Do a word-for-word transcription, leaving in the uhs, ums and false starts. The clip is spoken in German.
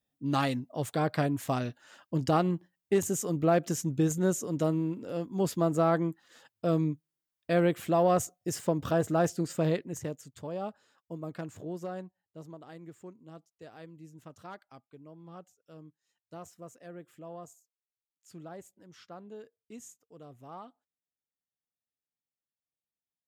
Nein, auf gar keinen Fall. Und dann ist es und bleibt es ein Business und dann äh, muss man sagen, ähm, Ereck Flowers ist vom Preis-Leistungs-Verhältnis her zu teuer und man kann froh sein, dass man einen gefunden hat, der einem diesen Vertrag abgenommen hat. Ähm, das, was Ereck Flowers zu leisten imstande ist oder war,